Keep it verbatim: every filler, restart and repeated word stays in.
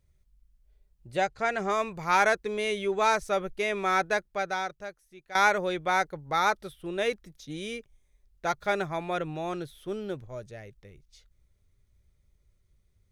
जखन हम भारतमे युवासभकेँ मादक पदार्थक शिकार होयबाक बात सुनैत छी तखन हमर मन सुन्न भऽ जाइत अछि।